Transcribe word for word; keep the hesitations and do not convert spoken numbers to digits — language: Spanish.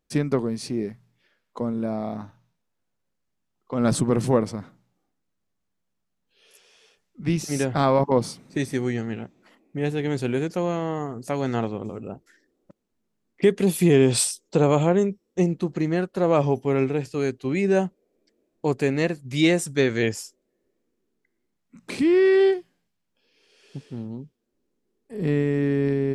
ciento coincide con la, con la superfuerza. Dice, Mira, ah, vas vos. sí, sí, voy yo, mira. Mira, este que me salió, este está, bu- está buenardo, la verdad. ¿Qué prefieres? ¿Trabajar en, en tu primer trabajo por el resto de tu vida o tener diez bebés? ¿Qué? Ujú. Eh,